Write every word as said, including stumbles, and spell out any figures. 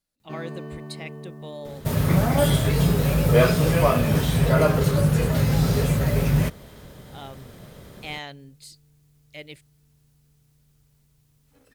are the protectable. Um, and and if